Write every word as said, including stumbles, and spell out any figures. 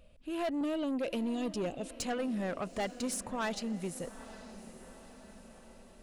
He had no longer any idea of telling her of that disquieting visit.